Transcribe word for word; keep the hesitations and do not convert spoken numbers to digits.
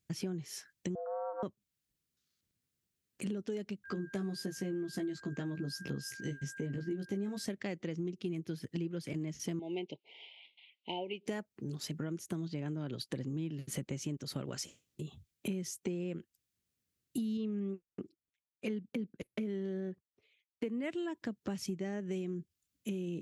Tengo el otro día que contamos, hace unos años contamos los, los, este, los libros, teníamos cerca de tres mil quinientos libros en ese momento. Ahorita, no sé, probablemente estamos llegando a los tres mil setecientos o algo así. Este, y el, el, el tener la capacidad de eh,